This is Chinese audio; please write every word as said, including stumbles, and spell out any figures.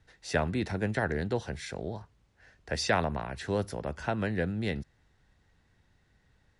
想必他跟这儿的人都很熟啊。他下了马车，走到看门人面前。